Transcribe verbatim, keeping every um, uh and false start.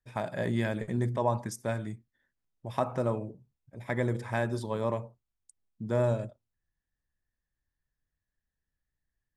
تحققيها لانك طبعا تستاهلي. وحتى لو الحاجه اللي بتحققها دي صغيره، ده